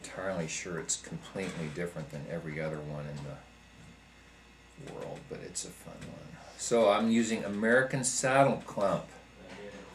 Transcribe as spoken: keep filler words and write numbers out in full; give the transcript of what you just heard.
entirely sure it's completely different than every other one in the world, but it's a fun one. So I'm using American Saddle Clump.